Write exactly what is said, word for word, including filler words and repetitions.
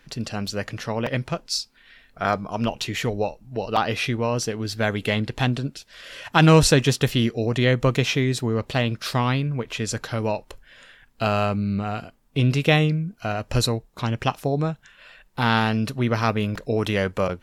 in terms of their controller inputs. Um, I'm not too sure what, what that issue was. It was very game dependent. And also just a few audio bug issues. We were playing Trine, which is a co-op um, uh, indie game, uh, puzzle kind of platformer. And we were having audio bug